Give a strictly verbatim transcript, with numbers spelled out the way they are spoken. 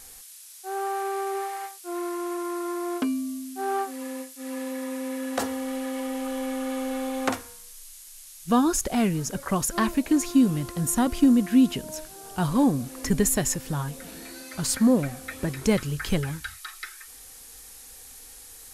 Vast areas across Africa's humid and subhumid regions are home to the tsetse fly, a small but deadly killer.